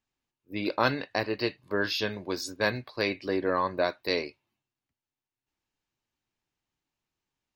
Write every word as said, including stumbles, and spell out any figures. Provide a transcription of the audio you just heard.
The unedited version was then played later on that day.